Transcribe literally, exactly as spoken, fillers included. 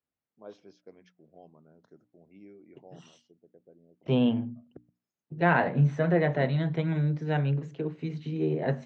Mais especificamente com Roma, né, com Rio e Roma, Santa Catarina. Sim. Cara, em Santa Catarina tenho muitos amigos que eu fiz de, assim